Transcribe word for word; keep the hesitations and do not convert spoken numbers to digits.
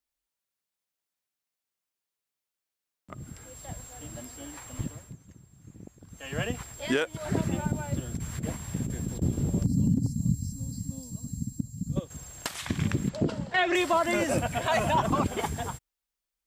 Okay, you ready? Yeah. Yep. Everybody is